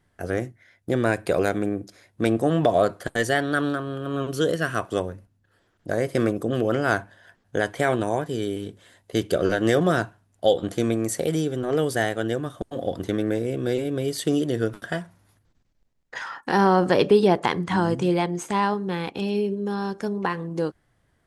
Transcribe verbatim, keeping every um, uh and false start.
À đấy, nhưng mà kiểu là mình mình cũng bỏ thời gian 5 năm năm năm rưỡi ra học rồi. Đấy thì mình cũng muốn là là theo nó thì thì kiểu là nếu mà ổn thì mình sẽ đi với nó lâu dài, còn nếu mà không ổn thì mình mới mới mới suy nghĩ đến hướng khác. Ờ, vậy bây giờ tạm thời Đấy. thì làm sao mà em ờ, cân bằng được